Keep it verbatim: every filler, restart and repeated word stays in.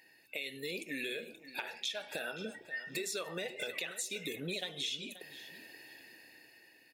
est né le à Chatham, désormais un quartier de Miramichi,